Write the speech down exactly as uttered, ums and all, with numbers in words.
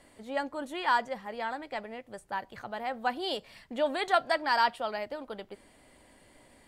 जी अंकुर जी, आज हरियाणा में कैबिनेट विस्तार की खबर है। वहीं जो विज अब तक नाराज चल रहे थे उनको डिप्टी